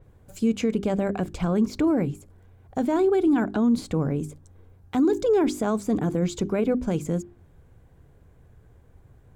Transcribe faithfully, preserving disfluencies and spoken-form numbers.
future together of telling stories, evaluating our own stories, and lifting ourselves and others to greater places